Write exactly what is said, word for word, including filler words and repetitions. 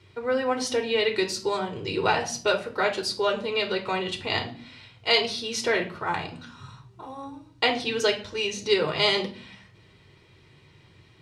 I really want to study at a good school in the U S, but for graduate school, I'm thinking of like going to Japan. And he started crying. Aww. And he was like, please do. And